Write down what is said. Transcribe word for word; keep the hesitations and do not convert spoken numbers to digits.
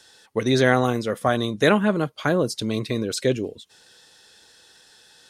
where these airlines are finding they don't have enough pilots to maintain their schedules.